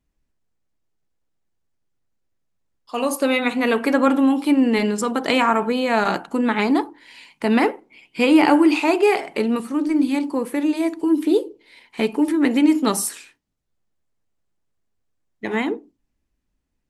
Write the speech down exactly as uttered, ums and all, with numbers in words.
خلاص تمام، احنا لو كده برضو ممكن نظبط اي عربية تكون معانا. تمام. هي اول حاجة المفروض ان هي الكوافير اللي هي تكون فيه هيكون في مدينة نصر. تمام.